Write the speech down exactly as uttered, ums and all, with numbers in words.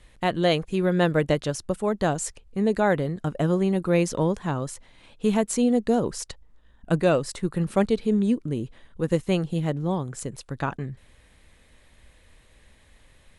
At length he remembered that just before dusk, in the garden of Evelina Gray's old house, he had seen a ghost, a ghost who confronted him mutely with a thing he had long since forgotten.